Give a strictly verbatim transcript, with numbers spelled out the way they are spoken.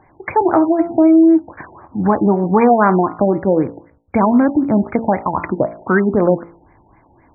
Okay, always wear what you'll wear on that third date. Download the Instacart app to get free delivery.